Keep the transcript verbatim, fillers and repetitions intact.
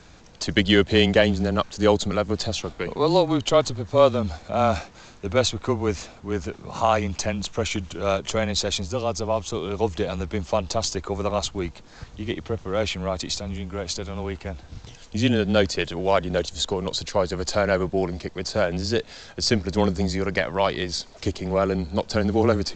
Two big European games and then up to the ultimate level of Test rugby. Well, look, we've tried to prepare them uh, the best we could with with high, intense, pressured uh, training sessions. The lads have absolutely loved it and they've been fantastic over the last week. You get your preparation right, it stands you in great stead on the weekend. New Zealand have noted, or widely noted for scoring lots of tries over turnover ball and kick returns. Is it as simple as one of the things you've got to get right is kicking well and not turning the ball over too